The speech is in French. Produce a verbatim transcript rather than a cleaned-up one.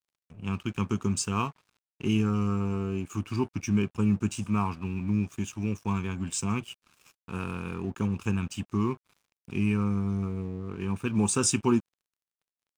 Il y a un truc un peu comme ça. Et euh, il faut toujours que tu prennes une petite marge. Donc nous, on fait souvent fois un virgule cinq, euh, au cas où on traîne un petit peu. Et, euh, et en fait, bon, ça, c'est pour les